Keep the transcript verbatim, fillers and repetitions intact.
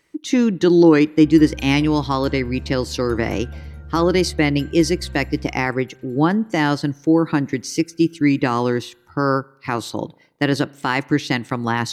To Deloitte, they do this annual holiday retail survey. Holiday spending is expected to average one thousand four hundred sixty-three dollars per household. That is up five percent from last